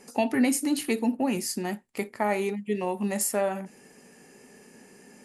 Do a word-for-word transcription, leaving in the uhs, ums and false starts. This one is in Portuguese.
compram e nem se identificam com isso, né? Porque caíram de novo nessa.